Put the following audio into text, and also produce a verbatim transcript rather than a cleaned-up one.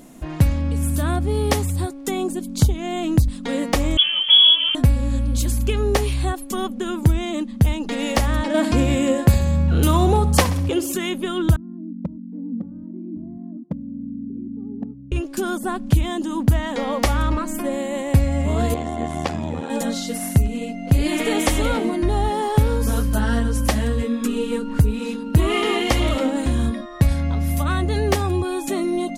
It's obvious how things have changed within. Just give me half of the rent and get out of here. No more talking, save your life. Cause I can do better by myself. Boy, is there someone else you see? Is there someone else? My vitals telling me you're creeping. I'm finding numbers in your